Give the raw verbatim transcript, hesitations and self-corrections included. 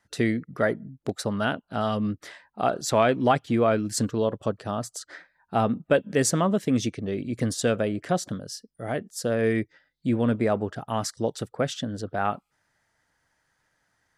two great books on that. Um, uh, so I, like you, I listen to a lot of podcasts. Um, but there's some other things you can do. You can survey your customers, right? So you want to be able to ask lots of questions about